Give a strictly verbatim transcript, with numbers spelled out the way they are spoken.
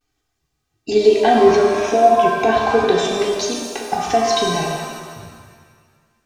Il est un des hommes forts du parcours de son équipe en phase finale.